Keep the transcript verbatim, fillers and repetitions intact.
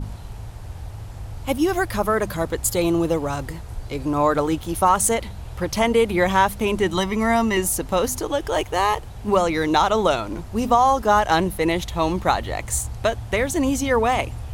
Have you ever covered a carpet stain with a rug? Ignored a leaky faucet? Pretended your half-painted living room is supposed to look like that? Well, you're not alone. We've all got unfinished home projects, but there's an easier way.